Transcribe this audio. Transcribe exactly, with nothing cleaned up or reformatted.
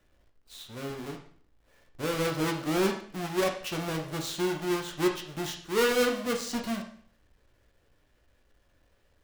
Slowly, there was a great eruption of Vesuvius which destroyed the city.